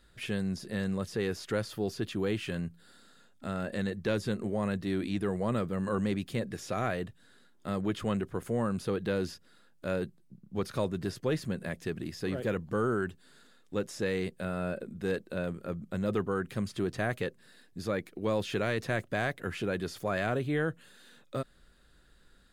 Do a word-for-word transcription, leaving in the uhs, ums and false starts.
options in, let's say, a stressful situation, uh, and it doesn't want to do either one of them, or maybe can't decide uh, which one to perform, so it does uh, what's called the displacement activity. So you've right. got a bird, let's say, uh, that uh, uh, another bird comes to attack it. He's like, well, should I attack back or should I just fly out of here? Uh,